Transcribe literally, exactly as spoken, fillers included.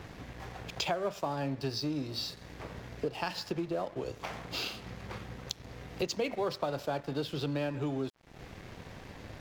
terrifying disease that has to be dealt with. It's made worse by the fact that this was a man who was